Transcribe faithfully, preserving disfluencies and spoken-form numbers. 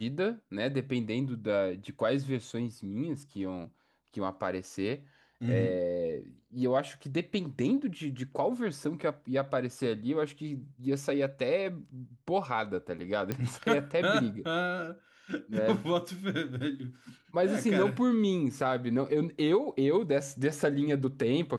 parecida, né? Dependendo da, de quais versões minhas que iam, que iam aparecer. Uhum. É, e eu acho que dependendo de, de qual versão que ia ia aparecer ali, eu acho que ia sair até porrada, tá ligado? Ia sair até briga, Eu né? boto fé, velho. Mas É, assim, não cara. por mim, sabe? Não, eu, eu, eu dessa, dessa linha do tempo